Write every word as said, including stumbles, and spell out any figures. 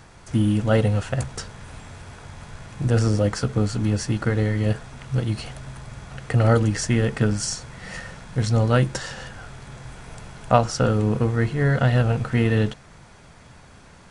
the lighting effect. This is like supposed to be a secret area, but you can, can hardly see it because there's no light. Also, over here I haven't created